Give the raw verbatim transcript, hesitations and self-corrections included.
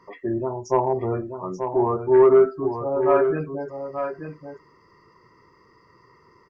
spielt Ensemble, Antwort wurde zu zahlreichen Festen.